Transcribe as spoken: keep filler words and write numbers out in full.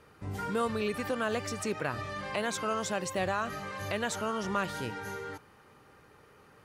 Με ομιλητή τον Αλέξη Τσίπρα. Ένας χρόνος αριστερά, ένας χρόνος μάχη.